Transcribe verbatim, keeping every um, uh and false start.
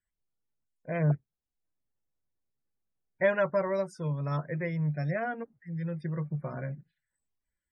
Eh, è una parola sola ed è in italiano, quindi non ti preoccupare.